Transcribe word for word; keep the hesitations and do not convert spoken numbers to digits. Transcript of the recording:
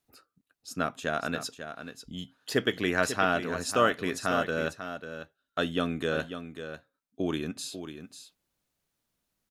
Snapchat, and Snapchat, it's and it's typically has typically had, or has historically, had, or it's historically had a, it's had a a younger a younger audience audience.